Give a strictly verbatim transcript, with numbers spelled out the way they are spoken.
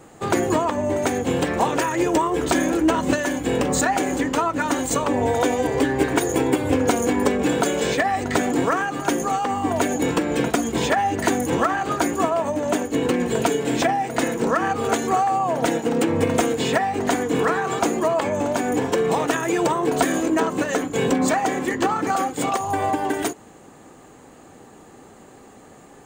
Oh, now you won't do nothing save your doggone soul. Shake, rattle and roll. Shake, rattle and roll. Shake, rattle and roll. Shake, rattle and roll. Oh, now you won't do nothing save your doggone soul.